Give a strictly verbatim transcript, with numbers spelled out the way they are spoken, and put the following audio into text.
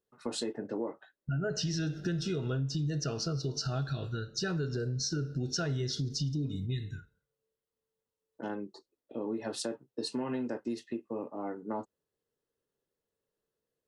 for Satan to work. 那其实根据我们今天早上所查考的，这样的人是不在耶稣基督里面的。And uh, we have said this morning that these people are not